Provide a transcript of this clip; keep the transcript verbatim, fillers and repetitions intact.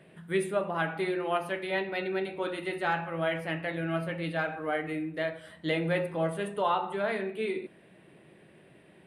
Vishwa Bharati University and many many colleges are provide, central universities are providing the language courses. तो आप जो है उनकी